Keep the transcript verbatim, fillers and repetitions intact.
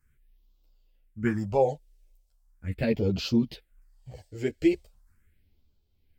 בליבו הייתה התרגשות, ופיפ